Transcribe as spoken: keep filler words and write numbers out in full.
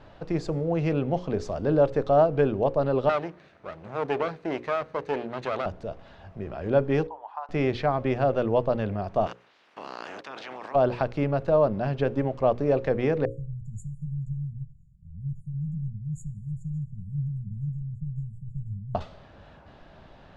سموه المخلصة للارتقاء بالوطن الغالي والنهوض في كافة المجالات بما يلبي طموحات شعب هذا الوطن المعطاء ويترجم الرؤى الحكيمة والنهج الديمقراطي الكبير